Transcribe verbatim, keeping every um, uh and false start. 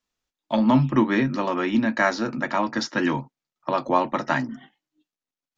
El nom prové de la veïna casa de Cal Castelló, a la qual pertany.